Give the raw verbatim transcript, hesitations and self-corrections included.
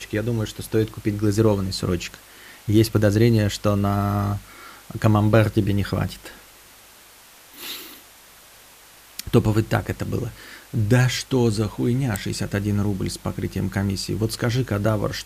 Я думаю, что стоит купить глазированный сырочек. Есть подозрение, что на камамбер тебе не хватит. Топовый так это было. Да что за хуйня, шестьдесят один рубль с покрытием комиссии. Вот скажи, кадавр,